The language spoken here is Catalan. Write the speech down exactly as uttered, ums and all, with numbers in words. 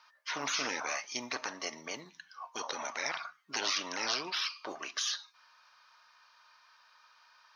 Funcionava independentment o com a part dels gimnasos públics.